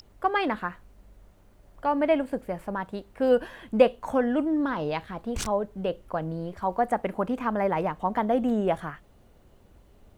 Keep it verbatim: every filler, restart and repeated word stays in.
ก็ไม่นะคะก็ไม่ได้รู้สึกเสียสมาธิคือเด็กคนรุ่นใหม่อะค่ะที่เขาเด็กกว่านี้เขาก็จะเป็นคนที่ทำอะไรหลายอย่างพร้อมกันได้ดีอะค่ะ